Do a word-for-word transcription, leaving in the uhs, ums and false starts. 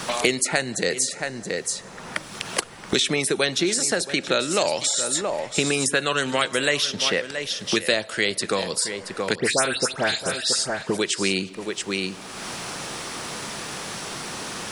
intended. intended. Which means that when Jesus says people are lost, he means they're not in right relationship with their Creator God. Because that is the purpose for which we